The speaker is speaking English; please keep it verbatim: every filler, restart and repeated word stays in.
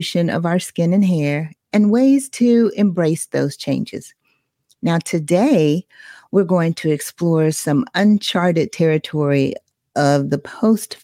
of our skin and hair and ways to embrace those changes. Now, today, we're going to explore some uncharted territory of the post